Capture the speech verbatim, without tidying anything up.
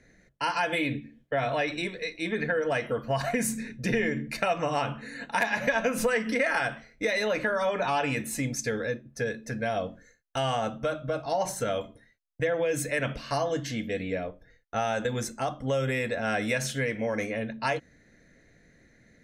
I, I mean, bro, like even even her like replies, dude, come on. I, I was like, yeah, yeah, like her own audience seems to to to know. Uh, but but also there was an apology video uh, that was uploaded uh, yesterday morning, and I.